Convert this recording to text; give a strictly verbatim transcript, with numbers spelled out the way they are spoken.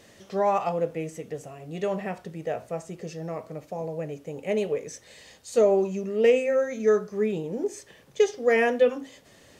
Draw out a basic design. You don't have to be that fussy because you're not going to follow anything anyways. So you layer your greens, just random.